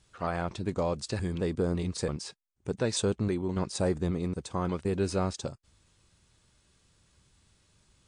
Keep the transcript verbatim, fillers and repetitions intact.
cry out to the gods to whom they burn incense, but they certainly will not save them in the time of their disaster.